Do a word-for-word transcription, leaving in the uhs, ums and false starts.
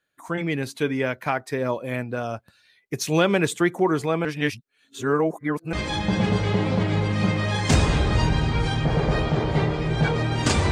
creaminess to the uh, cocktail, and uh, it's lemon. It's three quarters lemon. Zero.